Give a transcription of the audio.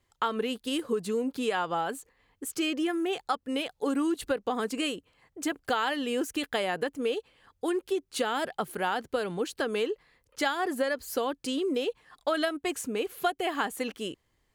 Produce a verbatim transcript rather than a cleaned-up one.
امریکی ہجوم کی آواز اسٹیڈیم میں اپنے عروج پر پہنچ گئی جب کارل لیوس کی قیادت میں ان کی چار افراد پر مشتمل چار ضرب سو ٹیم نے اولمپکس میں فتح حاصل کی۔